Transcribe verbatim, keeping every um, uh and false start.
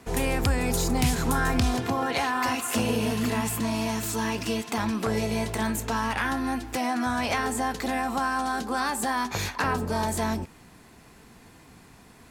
Привычных манипуляций. Какие красные флаги там были, транспаранты, но я закрывала глаза, а в глазах